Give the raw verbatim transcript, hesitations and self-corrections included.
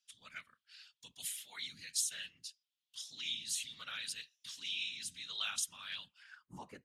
whatever. But before you hit send, please humanize it. Please be the last mile. Look at